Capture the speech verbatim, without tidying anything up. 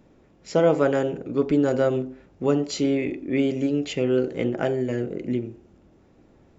Saravanan Gopinathan Wen Chin Wei Ling Cheryl and Al Lim